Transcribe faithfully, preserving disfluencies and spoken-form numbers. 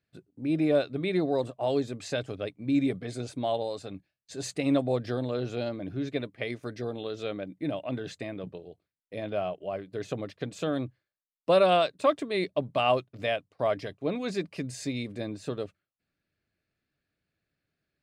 media, the media world's always obsessed with like media business models and sustainable journalism and who's going to pay for journalism, and, you know, understandable, and uh, why there's so much concern. But uh, talk to me about that project. When was it conceived, and sort of